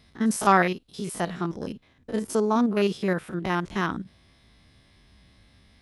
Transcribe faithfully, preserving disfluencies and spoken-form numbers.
"I'm sorry," he said humbly, "but it's a long way here from downtown."